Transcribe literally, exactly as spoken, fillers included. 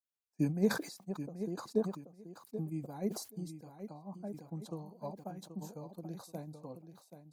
Für mich ist nicht ersichtlich, inwieweit dies der Klarheit unserer Arbeiten förderlich sein soll.